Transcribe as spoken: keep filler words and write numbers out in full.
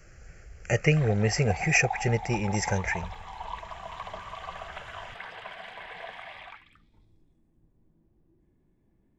I think we're missing a huge opportunity in this country.